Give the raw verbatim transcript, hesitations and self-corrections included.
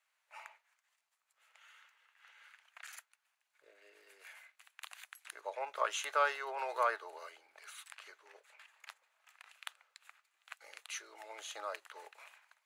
えー、ていうか本当は石台用のガイドがいいんですけど、えー、注文しないと